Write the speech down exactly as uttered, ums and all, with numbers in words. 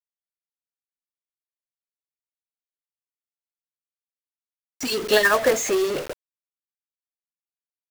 Sí, claro que sí.